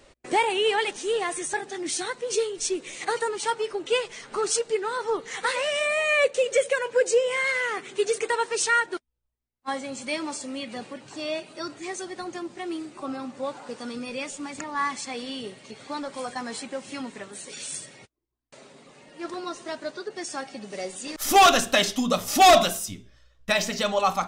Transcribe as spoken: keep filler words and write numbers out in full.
Peraí, olha aqui, a assessora tá no shopping, gente. Ela tá no shopping com o quê? Com o chip novo. Aê! Quem disse que eu não podia? Quem disse que tava fechado? Ó, gente, dei uma sumida porque eu resolvi dar um tempo pra mim. Comer um pouco, porque eu também mereço, mas relaxa aí, que quando eu colocar meu chip eu filmo pra vocês. E eu vou mostrar pra todo o pessoal aqui do Brasil... Foda-se, testuda! Foda-se! Testa de amolar